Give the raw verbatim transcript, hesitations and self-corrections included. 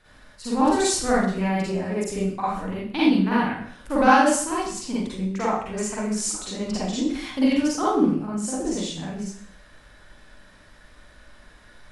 Sir Walter spurned the idea of its being offered in any manner, for while the slightest hint had been dropped to his having such an intention, and it was only on supposition of his